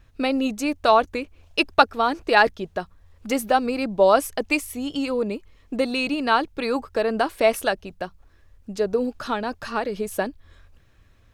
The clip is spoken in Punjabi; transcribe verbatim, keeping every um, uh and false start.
ਮੈਂ ਨਿੱਜੀ ਤੌਰ 'ਤੇ ਇੱਕ ਪਕਵਾਨ ਤਿਆਰ ਕੀਤਾ ਜਿਸ ਦਾ ਮੇਰੇ ਬੌਸ ਅਤੇ ਸੀ ਈ ਓ ਨੇ ਦਲੇਰੀ ਨਾਲ ਪ੍ਰਯੋਗ ਕਰਨ ਦਾ ਫੈਸਲਾ ਕੀਤਾ ਜਦੋਂ ਉਹ ਖਾਣਾ ਖਾ ਰਹੇ ਸਨ।